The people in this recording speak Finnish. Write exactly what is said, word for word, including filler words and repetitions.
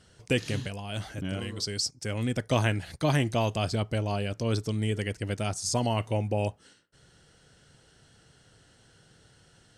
Tekken-pelaaja. Että niinku siis, siellä on niitä kahden, kahden kaltaisia pelaajia. Toiset on niitä, ketkä vetää sitä samaa komboa